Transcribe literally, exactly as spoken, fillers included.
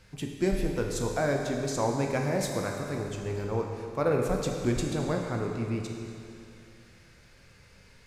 Trực tiếp trên tần số a em chín mươi sáu mê ga héc của Đài Phát thanh và Truyền hình Hà Nội và đang được phát trực tuyến trên trang web hanoitv.